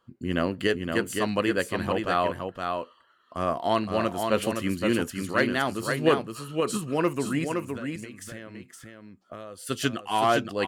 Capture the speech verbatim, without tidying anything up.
You know, get you know get somebody get, get that can somebody help that out can help out uh, on one uh, of the special teams the units. Because right now, this right is what now, this is what this is one of the reasons one of the reasons makes him, makes him uh, such an uh, odd such an like